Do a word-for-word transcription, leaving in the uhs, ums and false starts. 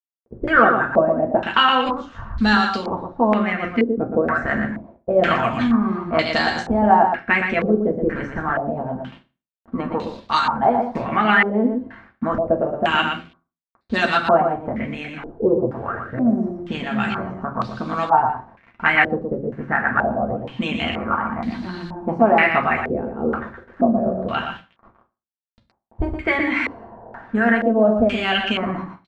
Silloin mä koen, että au, mä oon tullut huomioon, mutta nyt mä koen sen eron. Mm. Että siellä kaikkien muiden silmissä mä olen ihan niin kuin Anne, suomalainen, mutta tota, kyllä mä koen itseni niin ulkopuolisesti mm. siinä vaiheessa, koska mun oma ajatukset sisällä oli niin erilainen. Mm. Ja se oli aika vaikea alla sopeutua. Sitten joidenkin vuosien jälkeen